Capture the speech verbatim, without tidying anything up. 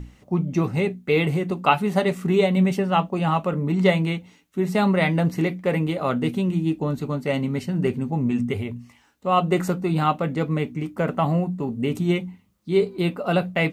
कुछ जो है पेड है, तो काफी सारे फ्री एनिमेशन आपको यहाँ पर मिल जाएंगे। फिर से हम रैंडम सिलेक्ट करेंगे और देखेंगे कि कौन से कौन से एनिमेशन देखने को मिलते हैं। तो आप देख सकते हो यहाँ पर जब मैं क्लिक करता हूँ तो देखिए ये एक अलग टाइप